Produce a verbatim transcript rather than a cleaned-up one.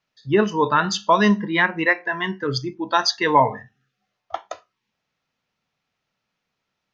I els votants poden triar directament els diputats que volen.